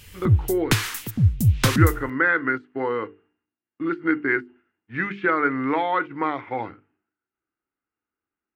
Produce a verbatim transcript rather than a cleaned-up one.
the course of your commandments, for, listen to this, you shall enlarge my heart.